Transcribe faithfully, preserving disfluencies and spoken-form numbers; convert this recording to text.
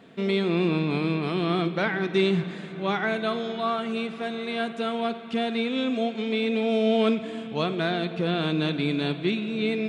من بعده وعلى الله فليتوكل المؤمنون وما كان لنبي